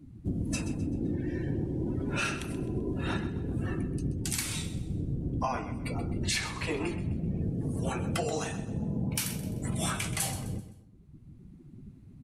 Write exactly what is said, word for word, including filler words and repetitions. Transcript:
Oh, you gotta be joking. One bullet. One bullet.